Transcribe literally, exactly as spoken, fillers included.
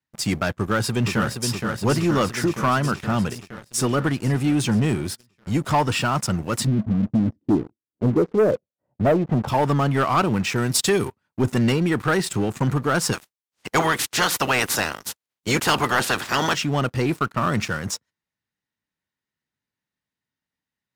To you by Progressive Insurance. Progressive Insurance. Whether you love true crime or comedy, celebrity interviews or news, you call the shots on what's in your podcast. And guess what? Now you can call them on your auto insurance too, with the Name Your Price tool from Progressive. It works just the way it sounds. You tell Progressive how much you want to pay for car insurance,